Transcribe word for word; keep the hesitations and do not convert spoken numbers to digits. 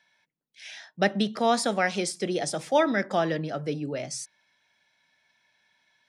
But because of our history as a former colony of the U S,